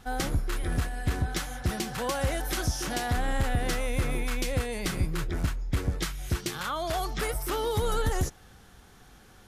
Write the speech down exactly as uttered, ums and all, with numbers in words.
And boy, it's a shame. I won't be foolish.